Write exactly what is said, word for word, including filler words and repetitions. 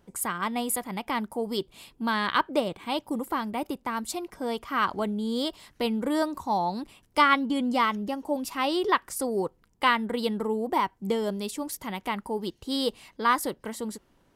ศึกษาในสถานการณ์โควิดมาอัปเดตให้คุณผู้ฟังได้ติดตามเช่นเคยค่ะวันนี้เป็นเรื่องของการยืนยันยังคงใช้หลักสูตรการเรียนรู้แบบเดิมในช่วงสถานการณ์โควิดที่ล่าสุดกระทรวง